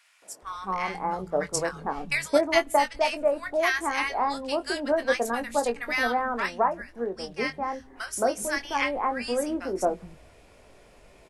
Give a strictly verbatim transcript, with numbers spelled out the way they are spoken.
Tom and Boca Raton. Here's a look at that seven-day forecast and looking good with the nice weather sticking around right through the weekend. Mostly sunny and breezy both